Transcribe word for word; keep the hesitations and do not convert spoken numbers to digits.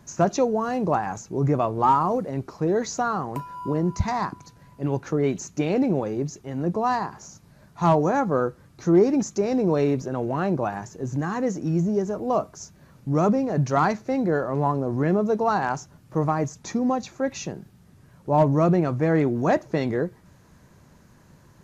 Such a wine glass will give a loud and clear sound when tapped and will create standing waves in the glass. However, creating standing waves in a wine glass is not as easy as it looks. Rubbing a dry finger along the rim of the glass provides too much friction, while rubbing a very wet finger